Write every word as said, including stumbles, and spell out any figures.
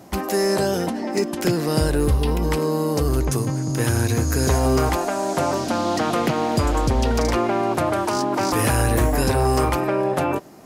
तेरा इतवार हो तो प्यार करो, प्यार करो।